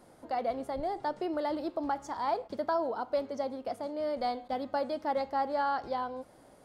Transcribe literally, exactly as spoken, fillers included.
keadaan di sana, tapi melalui pembacaan kita tahu apa yang terjadi dekat sana, dan daripada karya-karya yang